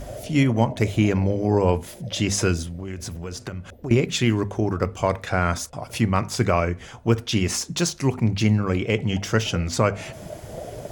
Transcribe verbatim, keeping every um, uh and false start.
If you want to hear more of Jess's words of wisdom, we actually recorded a podcast a few months ago with Jess, just looking generally at nutrition. So